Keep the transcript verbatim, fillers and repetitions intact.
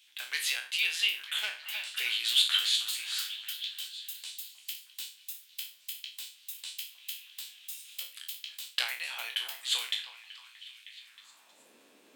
damit sie an dir sehen können, wer Jesus Christus ist. Deine Haltung sollte